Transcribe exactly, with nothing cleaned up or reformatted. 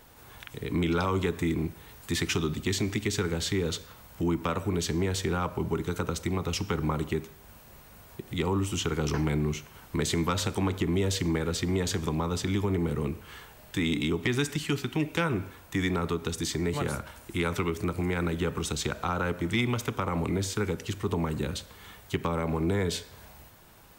Μιλάω για την, τις εξοδοτικές συνθήκες εργασίας που υπάρχουν σε μία σειρά από εμπορικά καταστήματα, σούπερ μάρκετ, για όλους τους εργαζομένους, με συμβάσεις ακόμα και μίας ημέρας ή μίας εβδομάδας ή λίγων ημερών, οι οποίες δεν στοιχειοθετούν καν τη δυνατότητα στη συνέχεια Μάλιστα. οι άνθρωποι αυτοί να έχουν μια αναγκαία προστασία. Άρα, επειδή είμαστε παραμονές της εργατικής πρωτομαγιάς και παραμονές